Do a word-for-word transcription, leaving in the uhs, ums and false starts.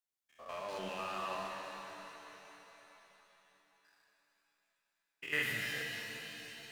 Oh, wow. Isn't it?